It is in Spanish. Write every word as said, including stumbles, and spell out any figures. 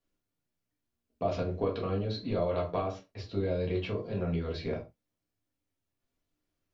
Pasan cuatro años y ahora Paz estudia Derecho en la universidad.